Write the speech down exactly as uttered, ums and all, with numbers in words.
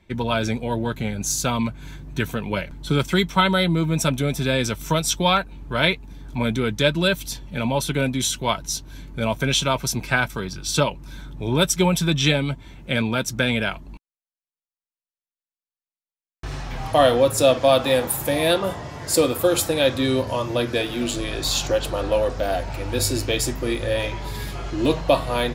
stabilizing or working in some different way. So the three primary movements I'm doing today is a front squat, right? I'm gonna do a deadlift, and I'm also gonna do squats. And then I'll finish it off with some calf raises. So let's go into the gym and let's bang it out. All right, what's up, Boddamn fam? So the first thing I do on leg day usually is stretch my lower back. And this is basically a look behind